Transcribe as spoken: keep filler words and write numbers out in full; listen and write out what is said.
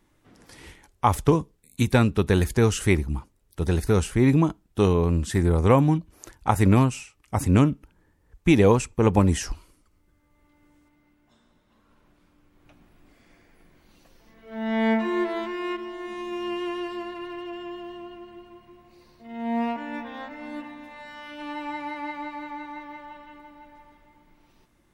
Αυτό ήταν το τελευταίο σφύριγμα. Το τελευταίο σφύριγμα των σιδηροδρόμων Αθηνός, Αθηνών, Πειραιώς, Πελοποννήσου.